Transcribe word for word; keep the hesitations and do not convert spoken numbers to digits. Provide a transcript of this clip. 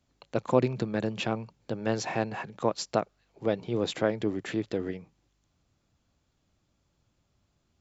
According to Madam Chang, the man's hand had got stuck when he was trying to retrieve the ring.